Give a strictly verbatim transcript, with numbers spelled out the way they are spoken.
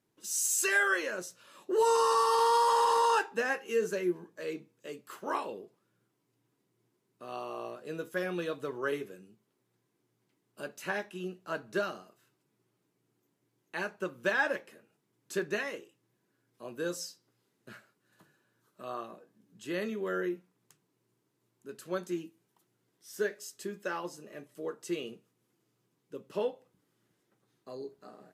serious. What? That is a, a, a crow uh, in the family of the raven attacking a dove at the Vatican today on this uh, January the twenty-sixth, two thousand fourteen. The Pope uh, uh,